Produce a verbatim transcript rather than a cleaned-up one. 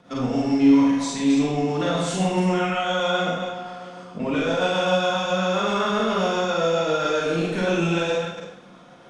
هم يحسنون صنعا أولئك